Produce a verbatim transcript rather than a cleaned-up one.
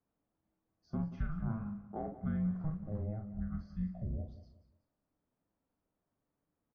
Some children all playing football in a sea forest.